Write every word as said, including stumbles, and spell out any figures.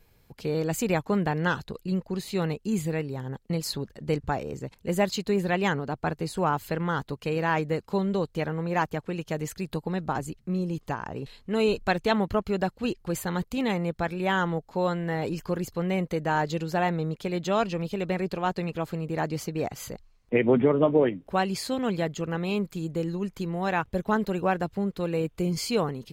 che la Siria ha condannato l'incursione israeliana nel sud del paese. L'esercito israeliano da parte sua ha affermato che i raid condotti erano mirati a quelli che ha descritto come basi militari. Noi partiamo proprio da qui questa mattina e ne parliamo con il corrispondente da Gerusalemme Michele Giorgio. Michele, ben ritrovato ai microfoni di Radio S B S. E buongiorno a voi. Quali sono gli aggiornamenti dell'ultima ora per quanto riguarda appunto le tensioni che